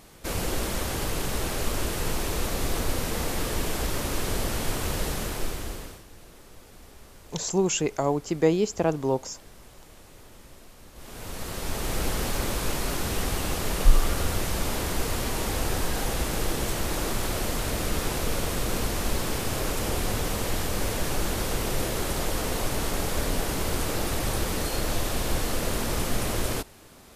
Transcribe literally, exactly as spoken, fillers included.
Слушай, а у тебя есть Roblox?